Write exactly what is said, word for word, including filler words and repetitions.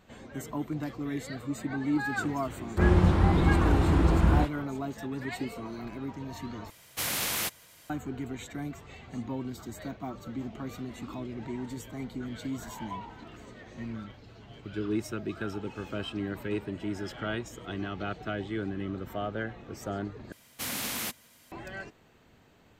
this open declaration of who she believes that you are, Father. I just pray that she would just guide her in a life to live with you, Father, in everything that she does. Life would give her strength and boldness to step out, to be the person that you called her to be. We just thank you in Jesus' name. Amen. Jaleesa, because of the profession of your faith in Jesus Christ, I now baptize you in the name of the Father, the Son,